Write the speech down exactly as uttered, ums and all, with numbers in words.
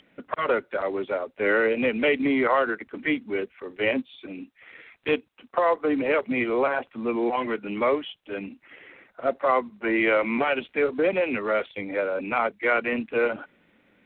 the product I was out there, and it made me harder to compete with for Vince, and it probably helped me to last a little longer than most, and I probably uh, might have still been in the wrestling had I not got into